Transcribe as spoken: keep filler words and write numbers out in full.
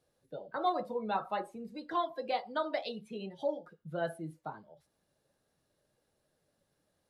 film. And while we're talking about fight scenes, we can't forget number eighteen, Hulk versus Thanos.